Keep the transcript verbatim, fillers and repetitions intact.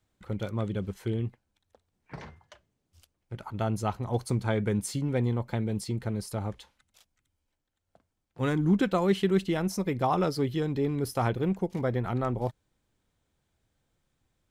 Könnt ihr immer wieder befüllen. Mit anderen Sachen. Auch zum Teil Benzin, wenn ihr noch keinen Benzinkanister habt. Und dann lootet ihr euch hier durch die ganzen Regale. Also hier in denen müsst ihr halt drin gucken. Bei den anderen braucht